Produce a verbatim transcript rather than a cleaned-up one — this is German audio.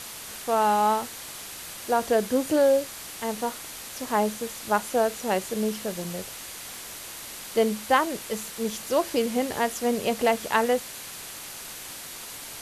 vor lauter Dussel einfach zu heißes Wasser, zu heiße Milch verwendet. Denn dann ist nicht so viel hin, als wenn ihr gleich alles